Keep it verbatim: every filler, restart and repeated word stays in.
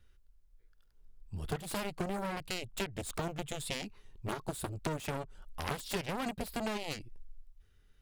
మొదటిసారి కొనేవాళ్ళకి ఇచ్చే డిస్కౌంట్లు చూసి నాకు సంతోషం, ఆశ్చర్యం అనిపిస్తున్నాయి.